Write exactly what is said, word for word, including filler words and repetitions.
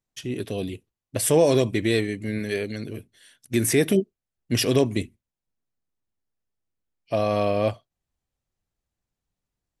شيء ايطالي، بس هو اوروبي بي- من من جنسيته مش اوروبي. اه.